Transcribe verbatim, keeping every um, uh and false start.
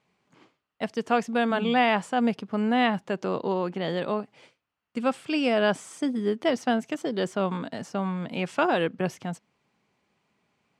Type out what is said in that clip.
efter ett tag så började man läsa mycket på nätet och, och grejer. Och det var flera sidor, svenska sidor som, som är för bröstcancer.